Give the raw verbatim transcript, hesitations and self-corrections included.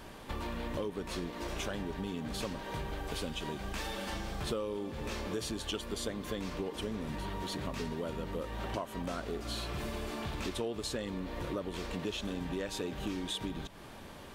over to train with me in the summer, essentially. So this is just the same thing brought to England. Obviously can't bring the weather, but apart from that, it's it's all the same levels of conditioning, the S A Q, speed of